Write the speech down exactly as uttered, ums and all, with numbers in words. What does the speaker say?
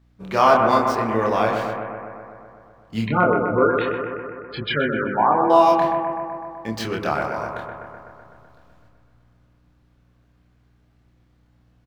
God wants in your life, you gotta work to turn your monologue into a dialogue.